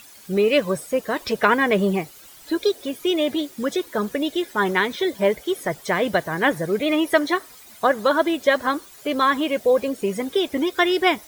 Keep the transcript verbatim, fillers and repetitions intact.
मेरे गुस्से का ठिकाना नहीं है, क्योंकि किसी ने भी मुझे कंपनी की फाइनेंशियल हेल्थ की सच्चाई बताना जरूरी नहीं समझा, और वह भी जब हम तिमाही रिपोर्टिंग सीजन के इतने करीब हैं।